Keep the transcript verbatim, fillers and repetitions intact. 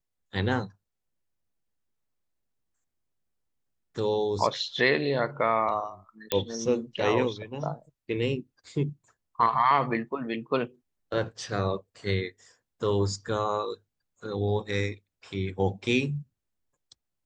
है ना। तो उस ऑस्ट्रेलिया का नेशनल ऑप्शन गेम क्या चाहिए हो होगे ना सकता है? कि नहीं? हाँ हाँ, बिल्कुल बिल्कुल। अच्छा ओके। तो उसका वो है कि हॉकी,